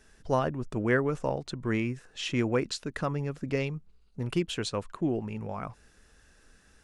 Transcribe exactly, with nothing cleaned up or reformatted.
Supplied with the wherewithal to breathe, she awaits the coming of the game and keeps herself cool meanwhile.